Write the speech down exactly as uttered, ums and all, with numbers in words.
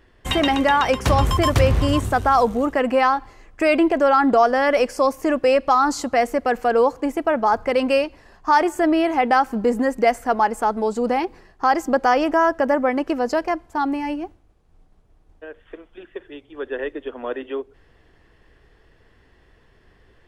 से महंगा एक सौ अस्सी रुपये की सतह अबूर कर गया। ट्रेडिंग के दौरान डॉलर एक सौ अस्सी रुपये पाँच पैसे पर फरोख्त। इसी पर बात करेंगे। हारिस ज़मीर, हेड ऑफ बिजनेस डेस्क, हमारे साथ मौजूद हैं। हारिस, बताइएगा कदर बढ़ने की वजह क्या सामने आई है? सिंपली सिर्फ एक ही वजह है कि जो हमारी जो